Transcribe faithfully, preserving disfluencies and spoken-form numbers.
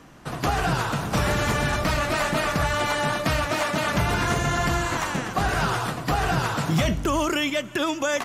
எட்டூர் எட்டும்படி